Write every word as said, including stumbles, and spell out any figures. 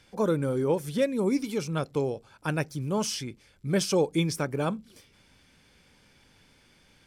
Ο κορονοϊό βγαίνει ο ίδιος να το ανακοινώσει μέσω Instagram.